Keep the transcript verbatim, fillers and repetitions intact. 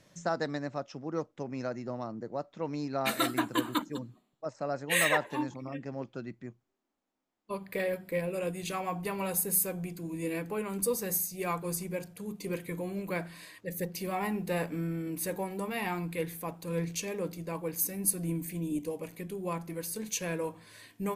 State me ne faccio pure ottomila di domande, quattromila e l'introduzione. Basta la seconda parte, ne sono anche molto di più. Ok, ok, allora diciamo abbiamo la stessa abitudine. Poi non so se sia così per tutti, perché comunque effettivamente, mh, secondo me anche il fatto che il cielo ti dà quel senso di infinito, perché tu guardi verso il cielo, non